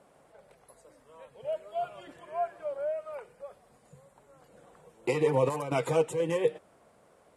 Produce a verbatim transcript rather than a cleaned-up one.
Idemo dole na kačenje.